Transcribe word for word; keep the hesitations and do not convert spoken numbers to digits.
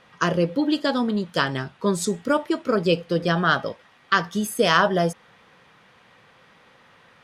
a República Dominicana con su propio proyecto llamado Aquí se habla español.